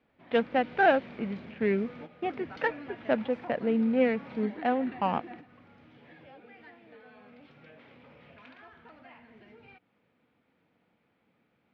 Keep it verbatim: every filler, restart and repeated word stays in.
Just at first, it is true, he had discussed the subjects that lay nearest to his own heart.